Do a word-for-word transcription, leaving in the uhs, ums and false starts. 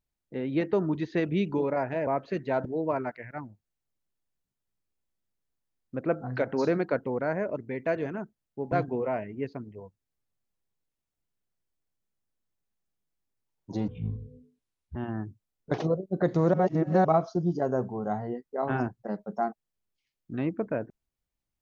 ये तो मुझसे भी गोरा है, आपसे ज्यादा, वो वाला कह रहा हूँ। मतलब कटोरे अच्छा। में कटोरा है और बेटा जो है ना वो बड़ा हम्म, गोरा है, ये समझो। जी जी। हाँ कटोरे में कटोरा जितना बाप से भी ज्यादा गोरा है, ये क्या हो हाँ। सकता है, पता नहीं पता है।